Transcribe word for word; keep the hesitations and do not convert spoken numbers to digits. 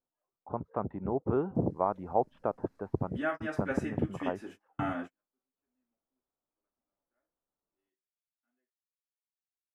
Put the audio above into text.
Konstantinopel war die Hauptstadt des Byzantinischen Reiches.